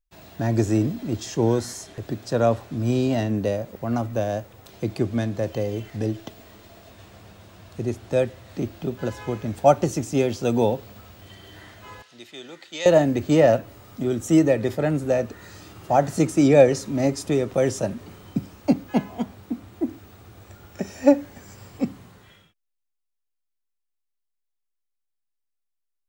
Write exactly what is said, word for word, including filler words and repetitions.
magazine which shows a picture of me and uh, one of the equipment that I built. It is thirty-two plus fourteen, forty-six years ago. And if you look here and here, you will see the difference that forty-six years makes to a person.